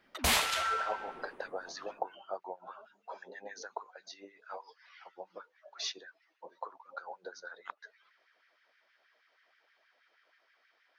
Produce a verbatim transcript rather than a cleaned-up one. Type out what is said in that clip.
naho Gatabazi we ngo agomba kumenya neza ko agiye aho agomba gushyira mu bikorwa gahunda za Leta